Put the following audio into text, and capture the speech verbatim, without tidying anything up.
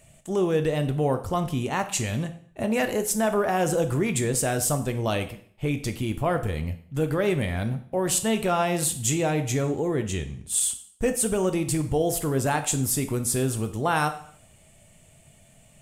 fluid and more clunky action, and yet it's never as egregious as something like Hate to Keep Harping, The Gray Man, or Snake Eyes' G I. Joe Origins. Pitt's ability to bolster his action sequences with laugh